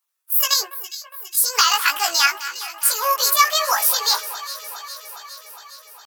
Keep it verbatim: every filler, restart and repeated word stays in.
司令，新来的坦克娘，请务必交给我训练。